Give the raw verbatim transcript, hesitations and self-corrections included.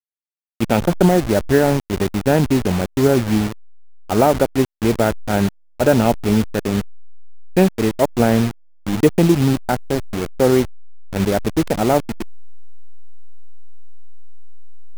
You can customize the appearance with a design based on material used, allow gapless playback, and other now playing settings. Since it is offline, you definitely need access to your storage, and the application allows you to